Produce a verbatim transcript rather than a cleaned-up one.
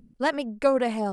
Let me go to hell.